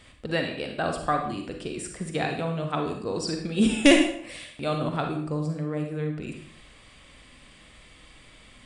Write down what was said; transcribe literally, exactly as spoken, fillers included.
But then again, that was probably the case. Because, yeah, y'all know how it goes with me. Y'all know how it goes on a regular basis.